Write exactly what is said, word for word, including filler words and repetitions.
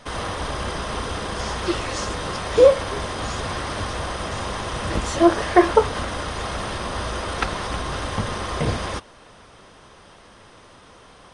It's so gross.